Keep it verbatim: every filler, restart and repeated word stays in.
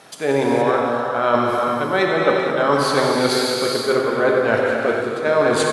anymore. Um, I might end up pronouncing this like a bit of a redneck, but the town is